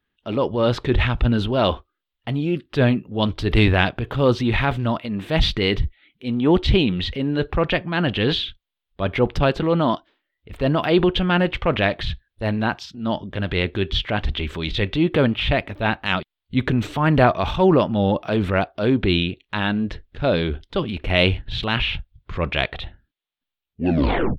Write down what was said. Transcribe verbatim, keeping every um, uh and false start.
a lot worse could happen as well. And you don't want to do that because you have not invested in your teams, in the project managers, by job title or not. If they're not able to manage projects, then that's not going to be a good strategy for you. So do go and check that out. You can find out a whole lot more over at obandco.uk slash project.